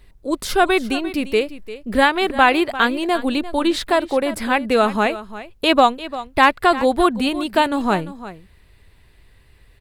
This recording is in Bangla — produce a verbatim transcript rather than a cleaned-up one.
উৎসবের দিনটিতে গ্রামের বাড়ির আঙিনাগুলি পরিষ্কার করে ঝাঁট দেওয়া হয় এবং টাটকা গোবর দিয়ে নিকানো হয়।